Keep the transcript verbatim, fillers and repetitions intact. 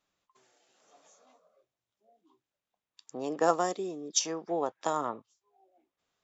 не говори ничего там